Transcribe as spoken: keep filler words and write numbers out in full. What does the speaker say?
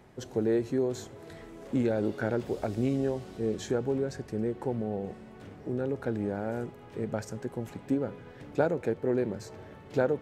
Los colegios y a educar al, al niño. Eh, Ciudad Bolívar se tiene como una localidad eh, bastante conflictiva. Claro que hay problemas, claro